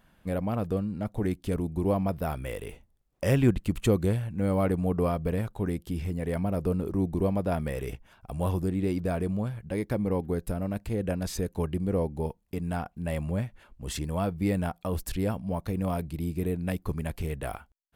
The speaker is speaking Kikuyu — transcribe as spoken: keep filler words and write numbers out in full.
ng'era marathon na kũrĩkia rungu rwa mathaa merĩ. Eliud Kipchoge niwe warĩ mũndũ wa mbere kũrĩkia ihenya rĩa marathon rungu rwa mathaa merĩ, amu ahũthĩrire ithaa rĩmwe ndagĩka mĩrongo ĩtano na kenda na sekondi mĩrongo ĩna na ĩmwe mũciĩ-inĩ wa Vienna, Austria mwaka-inĩ wa ngiri igĩrĩ na ikũmi na kenda.